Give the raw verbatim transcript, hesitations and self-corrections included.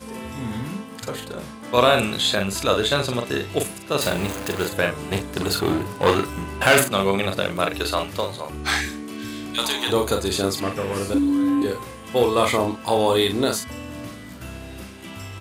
Mm, första. Bara en känsla. Det känns som att det är ofta så här nittio plus fem, nittio plus sju. Och hälften av gångerna är det Marcus Antonsson. Jag tycker dock att det känns som att det har varit väldigt bollar som har varit inne.